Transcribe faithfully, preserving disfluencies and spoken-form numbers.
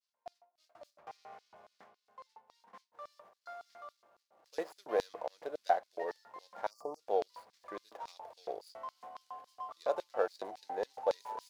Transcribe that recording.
Place the rim onto the backboard while passing the bolts through the top holes. The other person can then place a